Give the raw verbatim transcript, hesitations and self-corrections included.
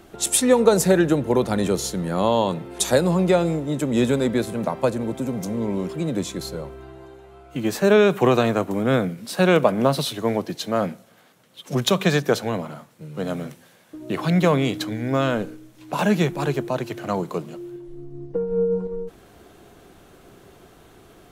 십칠 년간 새를 좀 보러 다니셨으면 자연 환경이 좀 예전에 비해서 좀 나빠지는 것도 좀 눈으로 확인이 되시겠어요? 이게 새를 보러 다니다 보면은 새를 만나서 즐거운 것도 있지만 울적해질 때가 정말 많아요. 음. 왜냐하면 이 환경이 정말 빠르게 빠르게 빠르게 변하고 있거든요.